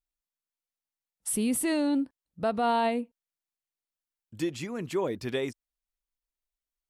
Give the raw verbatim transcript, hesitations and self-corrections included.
See you soon. Bye-bye. Did you enjoy today's